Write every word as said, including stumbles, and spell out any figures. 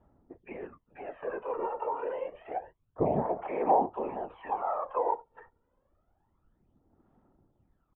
Vi è stata una conferenza con anche molto emozionato.